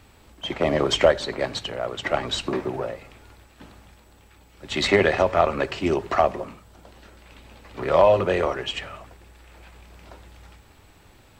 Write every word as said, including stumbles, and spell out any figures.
She came here with strikes against her I was trying to smooth away. But she's here to help out on the Kiel problem. We all obey orders, Joe.